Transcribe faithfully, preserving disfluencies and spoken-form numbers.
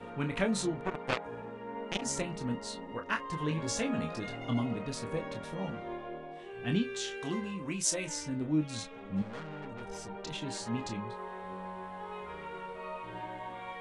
When the council... These sentiments were actively disseminated among the disaffected throng, and each gloomy recess in the woods with seditious meetings